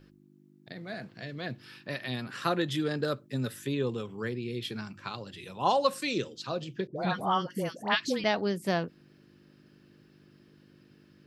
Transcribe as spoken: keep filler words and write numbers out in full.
Amen. Amen. And how did you end up in the field of radiation oncology? Of all the fields, how did you pick that? Well, all the fields. Actually, that was a